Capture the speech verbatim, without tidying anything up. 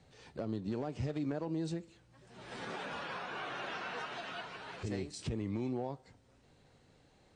I mean, do you like heavy metal music? Can he, can he moonwalk?